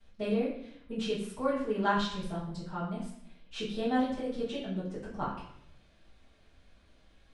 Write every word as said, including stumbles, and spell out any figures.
Later, when she had scornfully lashed herself into calmness, she came out into the kitchen and looked at the clock.